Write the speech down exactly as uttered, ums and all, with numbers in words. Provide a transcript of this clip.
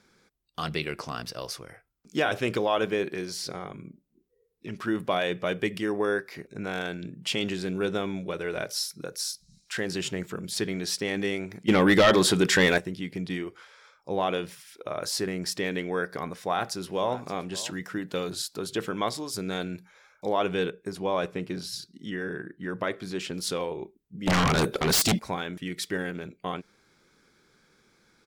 on bigger climbs elsewhere? Yeah, I think a lot of it is um, improved by by big gear work, and then changes in rhythm, whether that's that's transitioning from sitting to standing. You know, regardless of the terrain, I think you can do a lot of uh, sitting, standing work on the flats as well, flats um, as just well. to recruit those those different muscles. And then a lot of it as well, I think, is your your bike position. So, you know, on a, on a steep climb, you experiment on